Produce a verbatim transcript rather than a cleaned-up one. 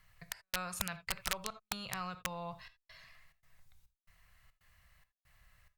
sa napríklad problémy alebo